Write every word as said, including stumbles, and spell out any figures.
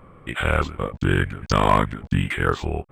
He has a big dog, be careful.